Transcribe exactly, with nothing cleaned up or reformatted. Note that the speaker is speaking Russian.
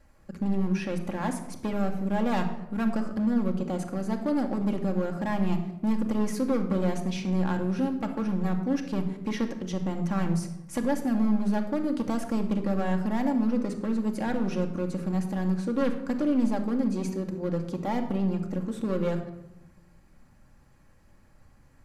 как минимум шесть раз с первого февраля в рамках нового китайского закона о береговой охране. Некоторые из судов были оснащены оружием, похожим на пушки, пишет Japan Times. Согласно новому закону, китайская береговая охрана может использовать оружие против иностранных судов, которые незаконно действуют в водах Китая при некоторых условиях.